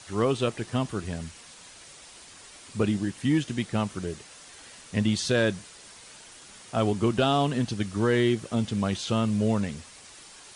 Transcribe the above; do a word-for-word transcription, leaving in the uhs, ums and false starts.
rose up to comfort him. But he refused to be comforted. And he said, I will go down into the grave unto my son mourning.